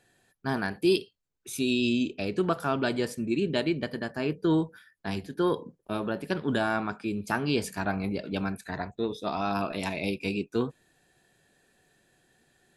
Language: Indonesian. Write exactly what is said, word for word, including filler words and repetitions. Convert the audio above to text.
Nah, nanti si E itu bakal belajar sendiri dari data-data itu. Nah, itu tuh eh, berarti kan udah makin canggih ya sekarang ya, zaman sekarang tuh soal A I kayak gitu.